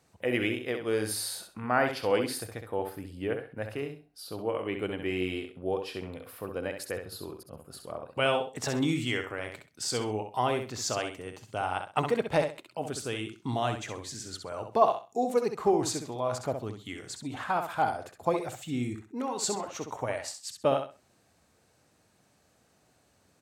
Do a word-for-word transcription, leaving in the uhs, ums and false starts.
Anyway, it was my choice to kick off the year, Nicky. So what are we going to be watching for the next episode of The Swally? Well, it's a new year, Greg. So I've decided that I'm going to pick, obviously, my choices as well. But over the course of the last couple of years, we have had quite a few, not so much requests, but